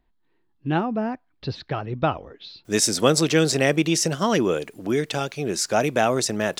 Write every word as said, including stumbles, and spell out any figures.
Now back to Scotty Bowers. This is Wenzel Jones and Abby Deese in Hollywood. We're talking to Scotty Bowers and Matt